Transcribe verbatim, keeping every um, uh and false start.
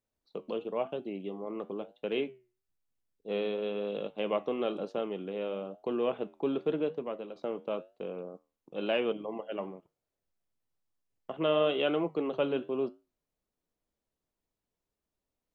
ستاشر واحد يجمعوا لنا كل واحد فريق. آه، هيبعتوا لنا الأسامي اللي هي كل واحد، كل فرقة تبعت الأسامي بتاعت آه، اللعيبة اللي هم هيلعبوا معاهم. احنا يعني ممكن نخلي الفلوس